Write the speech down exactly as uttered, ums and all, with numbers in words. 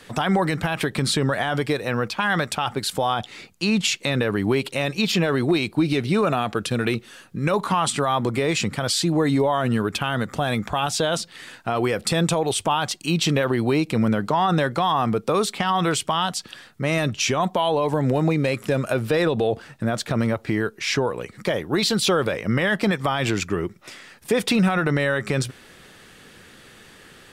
I'm Morgan Patrick, consumer advocate, and retirement topics fly each and every week. And each and every week, we give you an opportunity, no cost or obligation, kind of see where you are in your retirement planning process. Uh, we have ten total spots each and every week, and when they're gone, they're gone. But those calendar spots, man, jump all over them when we make them available, and that's coming up here shortly. Okay, recent survey, American Advisors Group, fifteen hundred Americans.